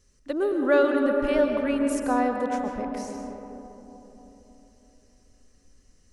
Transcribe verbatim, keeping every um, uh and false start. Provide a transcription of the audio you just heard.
The moon rode in the pale green sky of the tropics.